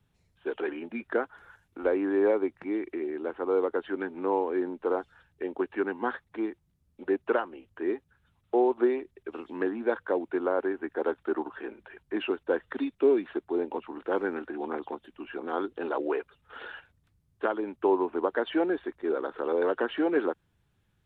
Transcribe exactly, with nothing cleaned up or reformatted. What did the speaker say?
se reivindica la idea de que eh, la sala de vacaciones no entra en cuestiones más que de trámite o de medidas cautelares de carácter urgente. Eso está escrito y se pueden consultar en el Tribunal Constitucional en la web. Salen todos de vacaciones, se queda la sala de vacaciones, la